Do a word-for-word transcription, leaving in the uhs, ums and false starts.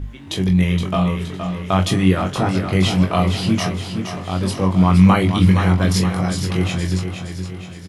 to the name of, uh, to the uh, classification of Heatran. Uh, this Pokemon might even have that same classification.